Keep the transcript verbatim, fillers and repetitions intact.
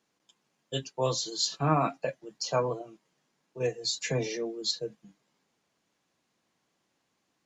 It was his heart that would tell him where his treasure was hidden.